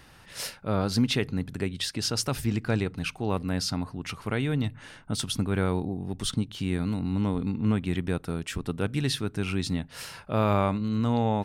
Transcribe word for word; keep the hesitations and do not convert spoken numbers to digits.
Замечательный педагогический состав, великолепная школа, одна из самых лучших в районе. Собственно говоря, выпускники, ну, многие ребята чего-то добились в этой жизни. Но